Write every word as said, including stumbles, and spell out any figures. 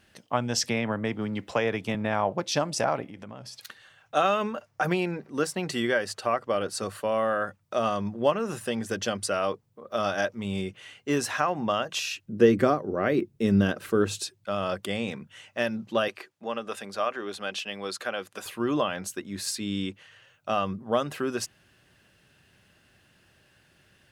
on this game, or maybe when you play it again now, what jumps out at you the most? Um, I mean, listening to you guys talk about it so far, um, one of the things that jumps out uh, at me is how much they got right in that first uh, game. And like one of the things Audrey was mentioning was kind of the through lines that you see um, run through this